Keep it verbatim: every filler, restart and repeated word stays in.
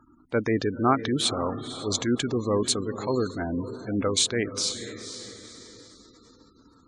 That they did not do so was due to the votes of the colored men in those states.